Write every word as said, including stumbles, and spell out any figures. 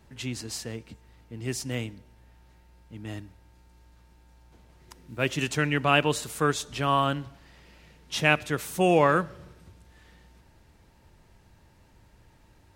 for Jesus' sake. In his name, amen. I invite you to turn your Bibles to First John chapter four.